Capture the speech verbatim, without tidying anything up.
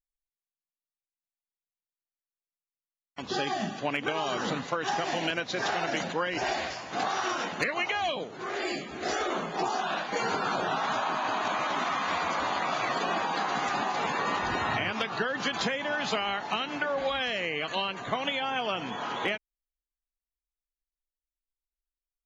Say twenty dogs in the first couple minutes. It's going to be great. Here we go. Three, two, one, and the Gurgitators are underway on Coney Island.